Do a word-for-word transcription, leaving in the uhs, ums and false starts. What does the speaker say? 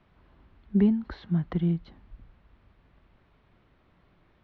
бинг смотреть